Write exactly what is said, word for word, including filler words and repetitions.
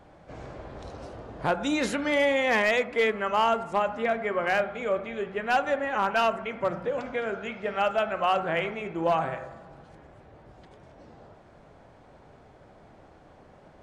हदीस में है कि नमाज फातिहा के बगैर नहीं होती, तो जनाजे में हनाफ नहीं पढ़ते, उनके नज़दीक जनाजा नमाज है ही नहीं, दुआ है।